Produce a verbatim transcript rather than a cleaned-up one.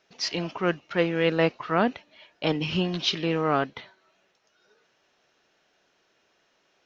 Highlights include Prairie Lake Road and Hinchley Road.